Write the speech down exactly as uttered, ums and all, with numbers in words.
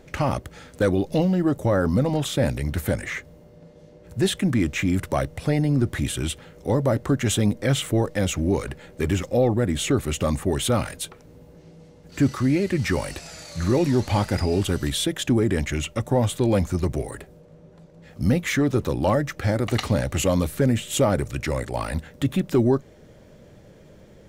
top that will only require minimal sanding to finish. This can be achieved by planing the pieces or by purchasing S four S wood that is already surfaced on four sides. To create a joint, drill your pocket holes every six to eight inches across the length of the board. Make sure that the large pad of the clamp is on the finished side of the joint line to keep the work